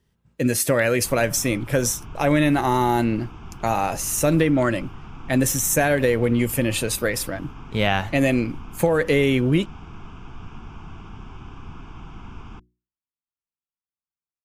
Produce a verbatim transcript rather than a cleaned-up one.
in the story, at least what I've seen, because I went in on uh, Sunday morning, and this is Saturday when you finish this race, Ren. Yeah. And then for a week